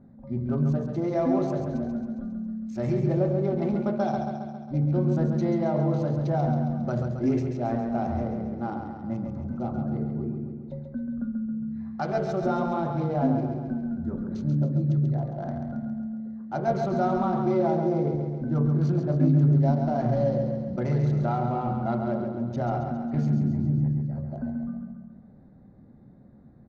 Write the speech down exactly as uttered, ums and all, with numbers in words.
कि तुम सच्चे या वो सच्चा, सही गलत ये नहीं पता कि तुम सच्चे या वो सच्चा, बस देश चाहता है ना नहीं भूखा मरे कोई। अगर सुदामा के आगे जो कृष्ण कभी झुक जाता है, अगर सुदामा के आगे जो कृष्ण कभी झुक जाता है, बड़े सुदामा का कद ऊंचा कृष्ण नहीं